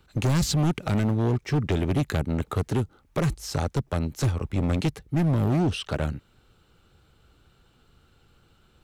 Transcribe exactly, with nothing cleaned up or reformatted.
Gas مٔٹ انن وول چھُ ڈلیوری کرنہٕ خٲطرٕ پرٛٮ۪تھ ساتہٕ پنژاہ رۄپیہِ منگِتھ مےٚ مایوٗس کران۔